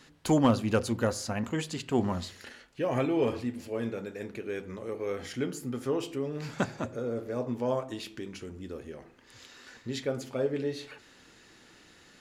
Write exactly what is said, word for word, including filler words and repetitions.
Thomas wieder zu Gast sein. Grüß dich, Thomas. Ja, hallo, liebe Freunde an den Endgeräten. Eure schlimmsten Befürchtungen äh, werden wahr. Ich bin schon wieder hier. Nicht ganz freiwillig.